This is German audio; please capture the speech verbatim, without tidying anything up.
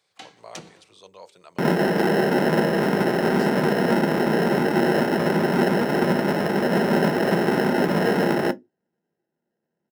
von Markt, insbesondere auf den Amerikanern.